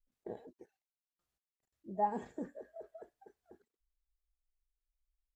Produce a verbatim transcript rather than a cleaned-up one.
Da